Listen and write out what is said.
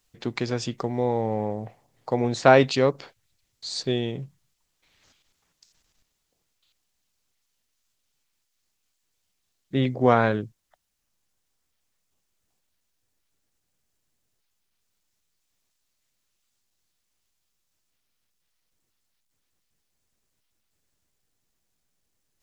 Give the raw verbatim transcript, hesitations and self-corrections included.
Tú que es así como, como un side job. Sí, igual.